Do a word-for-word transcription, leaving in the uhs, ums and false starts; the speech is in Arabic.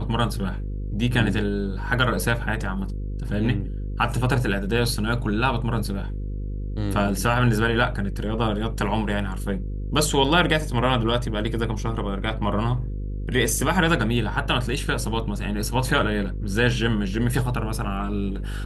اتمرن سباحه. دي كانت الحاجه الرئيسيه في حياتي عامه، انت فاهمني. مم. حتى فتره الاعداديه والثانويه كلها بتمرن سباحه. مم. فالسباحه بالنسبه لي لا، كانت رياضه رياضه العمر يعني حرفيا. بس والله رجعت اتمرنها دلوقتي بقى لي كده كام شهر بقى رجعت اتمرنها. السباحه رياضه جميله، حتى ما تلاقيش فيها اصابات مثلا، يعني الاصابات فيها قليله مش زي الجيم. الجيم فيه خطر مثلا على